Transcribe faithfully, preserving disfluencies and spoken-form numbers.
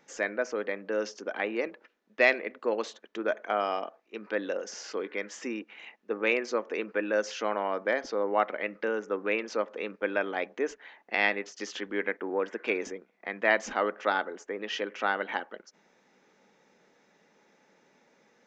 sender, so it enters to the eye end, then it goes to the uh, impellers. So you can see the vanes of the impellers shown over there. So the water enters the vanes of the impeller like this, and it's distributed towards the casing, and that's how it travels. The initial travel happens.